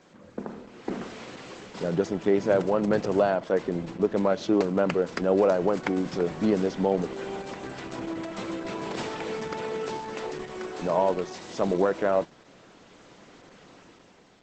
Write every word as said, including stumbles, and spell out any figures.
Now, just in case I have one mental lapse, I can look in my shoe and remember, you know, what I went through to be in this moment. You know, all this summer workout,